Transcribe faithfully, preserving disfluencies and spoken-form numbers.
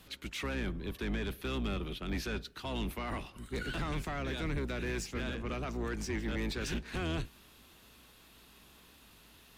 to portray him if they made a film out of it, and he said Colin Farrell. Yeah, Colin Farrell, I yeah. don't know who that is, but, yeah. but I'll have a word and see if you'd be interested.